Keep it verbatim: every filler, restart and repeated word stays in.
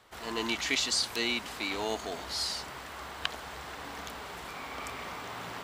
and a nutritious feed for your horse.